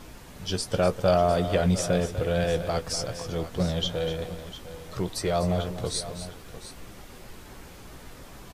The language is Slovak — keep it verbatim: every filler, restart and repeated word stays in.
že strata Giannisa je pre Bucks akože úplne, že kruciálna, že proste